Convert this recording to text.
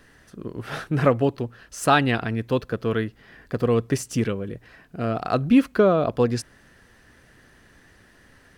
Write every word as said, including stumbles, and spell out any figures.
на работу Саня, а не тот, который, которого тестировали. Отбивка, аплодисменты.